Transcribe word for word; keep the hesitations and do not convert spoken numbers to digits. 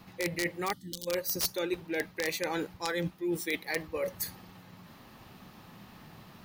It did not lower systolic blood pressure or improve weight at birth.